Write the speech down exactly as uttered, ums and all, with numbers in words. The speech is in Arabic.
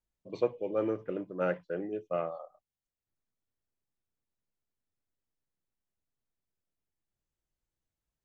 اتبسطت والله ان انا اتكلمت معاك، فاهمني؟ ف